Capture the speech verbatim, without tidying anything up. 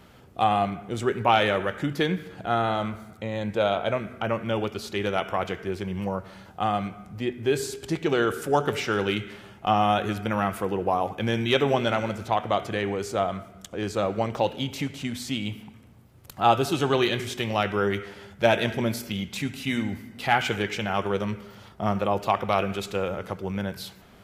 Um, it was written by uh, Rakuten, um, and uh, I don't I don't know what the state of that project is anymore. Um, the, this particular fork of Shirley uh, has been around for a little while. And then the other one that I wanted to talk about today was um, is uh, one called E two Q C. Uh, this is a really interesting library that implements the two Q cache eviction algorithm um, that I'll talk about in just a, a couple of minutes.